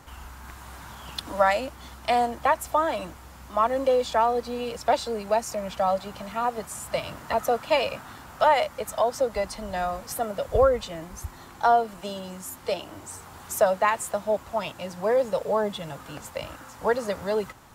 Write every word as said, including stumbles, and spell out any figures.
right? And that's fine. Modern day astrology, especially Western astrology, can have its thing. That's okay. But it's also good to know some of the origins of these things. So that's the whole point, is where's the origin of these things? Where does it really come